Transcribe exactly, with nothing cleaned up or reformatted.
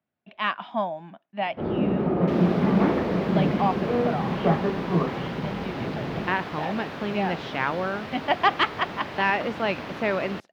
at home that you like often put off. At home, at cleaning yeah. the shower. That is like so. And